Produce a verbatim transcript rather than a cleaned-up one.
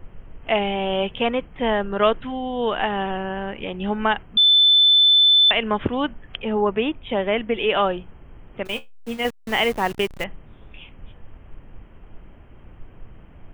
آه كانت آه، مراته، آه يعني هما المفروض هو بيت شغال بالاي اي. تمام، في ناس نقلت على البيت ده.